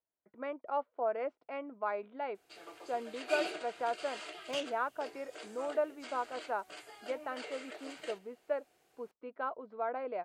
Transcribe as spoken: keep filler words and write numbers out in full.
Department of forest and wildlife, Chandigarh प्रशासन हें ह्या खातीर नोडल विभाग आसा जे तांचे विशीं सविस्तर पुस्तिका उजवाडायल्या.